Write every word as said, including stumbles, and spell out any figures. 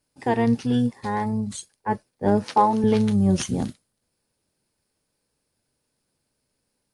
Currently hangs at the Foundling Museum.